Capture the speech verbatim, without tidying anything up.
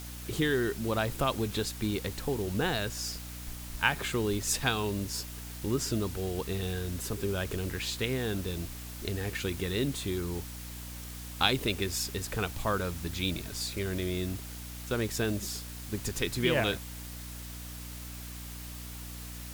here what I thought would just be a total mess actually sounds listenable and something that I can understand and, and actually get into, I think is, is kind of part of the genius. You know what I mean? Does that make sense? Like to, t- to be yeah. able to